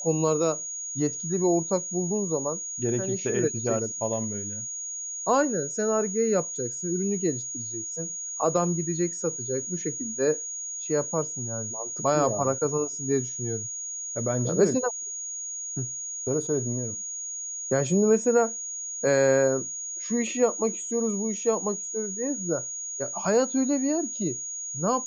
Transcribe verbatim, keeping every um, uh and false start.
konularda yetkili bir ortak bulduğun zaman sen iş Gerekirse e-ticaret üreteceksin. falan böyle. Aynen, sen Ar-Ge'yi yapacaksın, ürünü geliştireceksin. Adam gidecek, satacak. Bu şekilde şey yaparsın yani. Mantıklı Bayağı ya. para kazanırsın diye düşünüyorum. Ya Ya bence de mesela Hı. söyle söyle dinliyorum. ya şimdi mesela eee, şu işi yapmak istiyoruz, bu işi yapmak istiyoruz diyoruz da ya hayat öyle bir yer ki ne yap